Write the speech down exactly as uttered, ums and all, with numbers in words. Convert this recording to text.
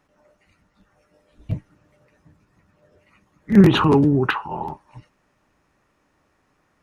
预测误差。